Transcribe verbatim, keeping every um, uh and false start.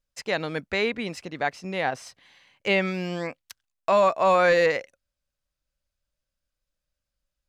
sker noget med babyen, skal de vaccineres. Øhm, og, og